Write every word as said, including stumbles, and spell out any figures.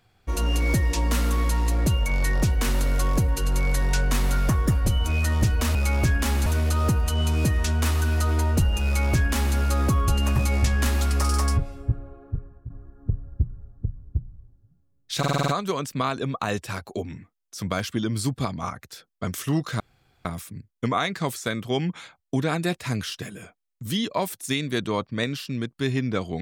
Schauen wir uns mal im Alltag um. Zum Beispiel im Supermarkt, beim Flughafen, im Einkaufszentrum oder an der Tankstelle. Wie oft sehen wir dort Menschen mit Behinderung?